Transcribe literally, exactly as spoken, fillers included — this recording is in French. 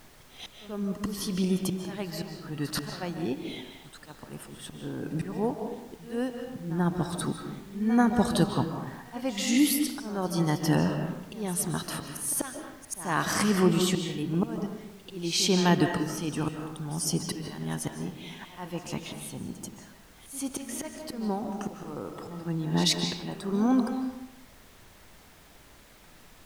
Comme possibilité, par exemple, de travailler, en tout cas pour les fonctions de bureau, de n'importe où, n'importe quand, avec juste un ordinateur et un smartphone. Ça, ça a révolutionné les modes et les schémas de pensée et du recrutement ces deux dernières années avec la crise sanitaire. C'est exactement, pour euh, prendre une image qui parle à tout le monde,